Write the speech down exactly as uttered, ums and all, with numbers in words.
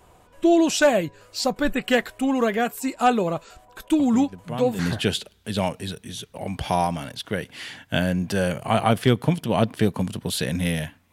Cthulhu sei. Sapete che è Cthulhu, ragazzi? Allora, Cthulhu. The branding dov- is just is on is, is on par, man. It's great, and uh, I, I feel comfortable. I'd feel comfortable sitting here